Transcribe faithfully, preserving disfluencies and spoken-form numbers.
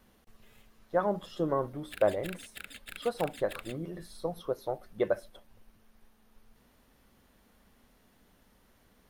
quarante chemin Douce Pallens, soixante-quatre mille cent soixante Gabaston